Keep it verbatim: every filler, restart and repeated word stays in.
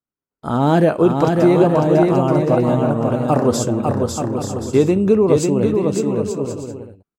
ആരാ ഒരു പ്രത്യേകമായ ആളെ പറയാനാണ് പറയുന്നത്? ഏതെങ്കിലും റസൂൽ